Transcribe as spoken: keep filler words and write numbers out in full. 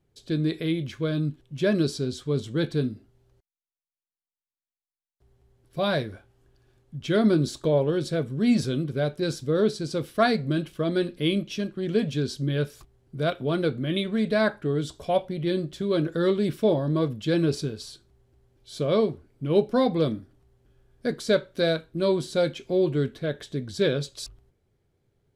in the age when Genesis was written. five. German scholars have reasoned that this verse is a fragment from an ancient religious myth that one of many redactors copied into an early form of Genesis. So, no problem, except that no such older text exists.